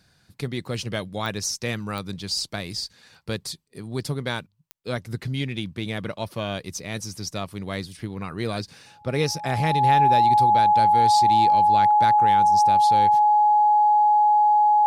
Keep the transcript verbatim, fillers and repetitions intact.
can be a question about wider STEM rather than just space. But we're talking about like the community being able to offer its answers to stuff in ways which people will not realize. But I guess uh, hand in hand with that, you can talk about diversity of like backgrounds and stuff. So